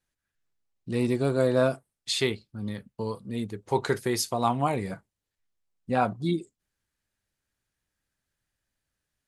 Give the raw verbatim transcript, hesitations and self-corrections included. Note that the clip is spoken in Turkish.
Lady Gaga'yla şey hani o neydi? Poker Face falan var ya. Ya bir